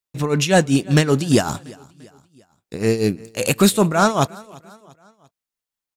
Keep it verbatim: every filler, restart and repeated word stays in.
tipologia di melodia. Eh, e questo brano ha